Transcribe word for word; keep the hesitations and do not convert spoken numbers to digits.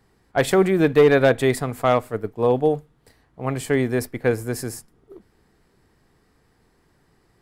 I showed you the data.json file for the global. I wanted to show you this because this is